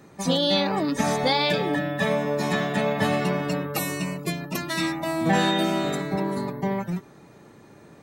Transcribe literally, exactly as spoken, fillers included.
Can't stay.